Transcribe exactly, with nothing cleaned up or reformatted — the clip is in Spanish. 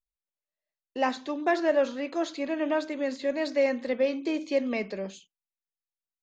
Las tumbas de los ricos tienen unas dimensiones de entre veinte y cien metros.